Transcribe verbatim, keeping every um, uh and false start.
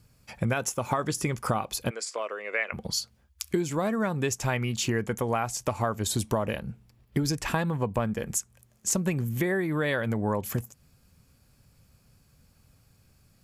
and that's the harvesting of crops and the slaughtering of animals. It was right around this time each year that the last of the harvest was brought in. It was a time of abundance, something very rare in the world for